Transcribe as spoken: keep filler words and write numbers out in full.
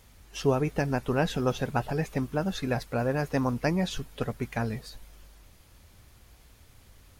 Su hábitat natural son los herbazales templados y las praderas de montaña subtropicales.